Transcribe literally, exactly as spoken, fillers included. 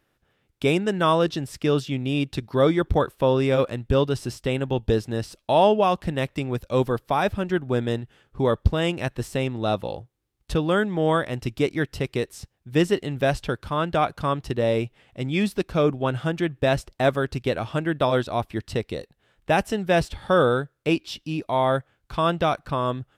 Gain the knowledge and skills you need to grow your portfolio and build a sustainable business, all while connecting with over five hundred women who are playing at the same level. To learn more and to get your tickets, visit investor con dot com today and use the code one hundred best ever to get one hundred dollars off your ticket. That's InvestHer, H E R, con dot com